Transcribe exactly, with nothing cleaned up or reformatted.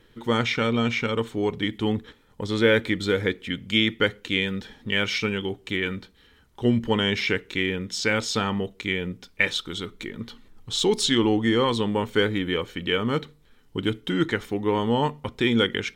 vásárlására fordítunk, azaz elképzelhetjük gépekként, nyersanyagokként, komponensekként, szerszámokként, eszközökként. A szociológia azonban felhívja a figyelmet, hogy a tőke fogalma a tényleges